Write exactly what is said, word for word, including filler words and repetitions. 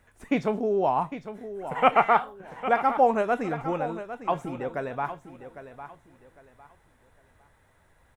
สีชมพูเหรอสีชมพูเหรอแล้วกระโปรงเธอก็สีชมพูนั้นเอาสีเดียวกันเลยปะเอาสีเดียวกันเลยปะ